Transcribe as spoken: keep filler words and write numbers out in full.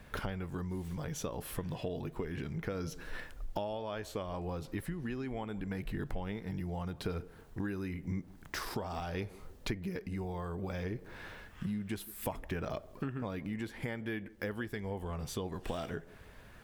kind of removed myself from the whole equation, because all I saw was, if you really wanted to make your point and you wanted to really m- try to get your way, you just fucked it up. Mm-hmm. Like, you just handed everything over on a silver platter.